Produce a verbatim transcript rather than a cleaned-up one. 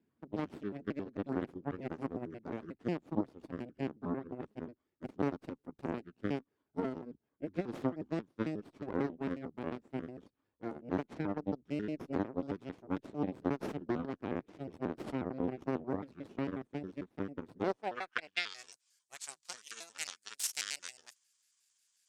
which will put you in a good standing